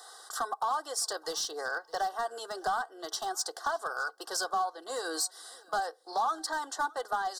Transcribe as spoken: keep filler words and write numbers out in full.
from August of this year that I hadn't even gotten a chance to cover because of all the news, but longtime Trump advisor